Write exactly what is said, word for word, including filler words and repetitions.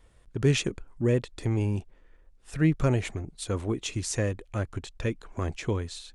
The bishop read to me three punishments, of which he said I could take my choice.